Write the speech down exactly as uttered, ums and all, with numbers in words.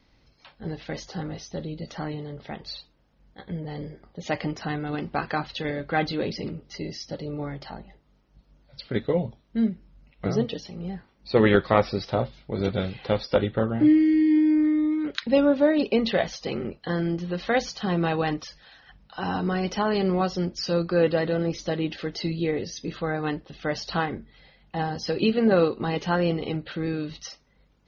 and the first time I studied Italian and French. And then the second time I went back after graduating to study more Italian. That's pretty cool. Mm. It wow. was interesting, yeah. So were your classes tough? Was it a tough study program? Mm, they were very interesting. And the first time I went, uh, my Italian wasn't so good. I'd only studied for two years before I went the first time. Uh, so even though my Italian improved